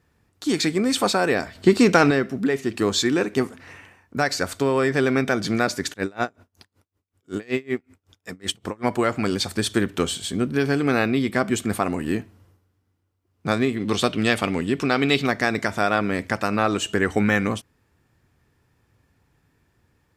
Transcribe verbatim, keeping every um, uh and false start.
Και είχε ξεκινήσει φασαρία. Και εκεί ήταν που μπλέχθηκε και ο Σίλερ. Και εντάξει, αυτό ήθελε mental gymnastics τρελά. Λέει, εμείς το πρόβλημα που έχουμε λέει, σε αυτές τις περιπτώσεις είναι ότι δεν θέλουμε να ανοίγει κάποιος την εφαρμογή. Να ανοίγει μπροστά του μια εφαρμογή που να μην έχει να κάνει καθαρά με κατανάλωση περιεχομένου.